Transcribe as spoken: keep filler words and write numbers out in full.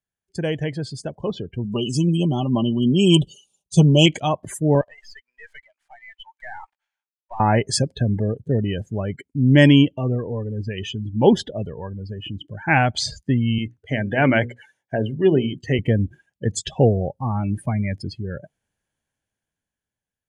today takes us a step closer to raising the amount of money we need to make up for a significant financial gap by September thirtieth. Like many other organizations, most other organizations perhaps, the pandemic has really taken its toll on finances here.